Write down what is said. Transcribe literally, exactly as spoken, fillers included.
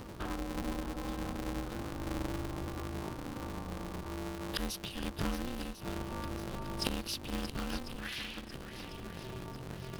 Respirez par le nez et expirez par la bouche.